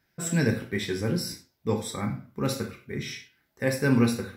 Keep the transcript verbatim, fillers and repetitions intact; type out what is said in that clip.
Üstüne de kırk beş yazarız. doksan. Burası da kırk beş. Tersten burası da kırk beş.